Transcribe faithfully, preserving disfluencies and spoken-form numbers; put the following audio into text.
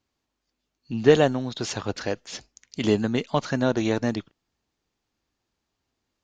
Dès l'annonce de sa retraite, il est nommé entraîneur des gardiens du club.